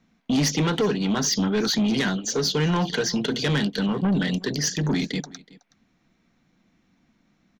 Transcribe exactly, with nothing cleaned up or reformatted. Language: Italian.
Gli stimatori di massima verosimiglianza sono inoltre asintoticamente normalmente distribuiti.